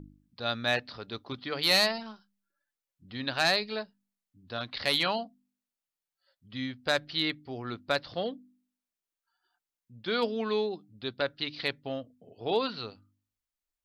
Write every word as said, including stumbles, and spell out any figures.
d'un maître de couturière, d'une règle, d'un crayon, du papier pour le patron, deux rouleaux de papier crépon rose,